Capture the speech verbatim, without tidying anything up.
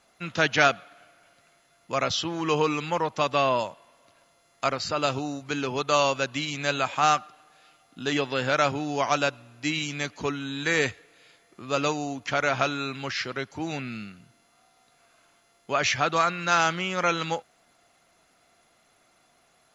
انتجب ورسوله المرتضى أرسله بالهدى ودين الحق ليظهره على الدين كله ولو كره المشركون وأشهد أن أمير المؤمنين